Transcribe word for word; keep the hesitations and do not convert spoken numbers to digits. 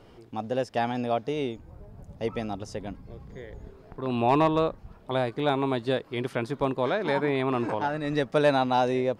మధ్యలో స్కామ్ అయింది కాబట్టి అయిపోయింది అట్లా సెకండ్. ఓకే, ఇప్పుడు మోనల్ అలా అఖిల్ అన్న మధ్య ఏంటి ఫ్రెండ్షిప్ అనుకోవాలా లేదా ఏమని అనుకోవాలి? అది నేను చెప్పలేను అన్న, అది